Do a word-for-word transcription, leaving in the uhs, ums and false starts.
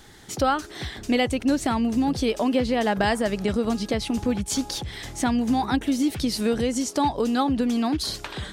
Histoire, mais la techno, c'est un mouvement qui est engagé à la base avec des revendications politiques. C'est un mouvement inclusif qui se veut résistant aux normes dominantes.